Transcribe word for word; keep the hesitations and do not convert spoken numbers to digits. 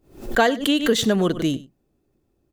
கல்கி கிருஷ்ணமூர்த்தி.